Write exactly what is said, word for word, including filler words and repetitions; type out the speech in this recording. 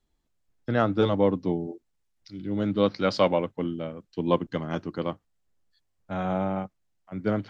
الدنيا عندنا برضو اليومين دول تلاقيها صعبة على كل طلاب الجامعات وكده. آه عندنا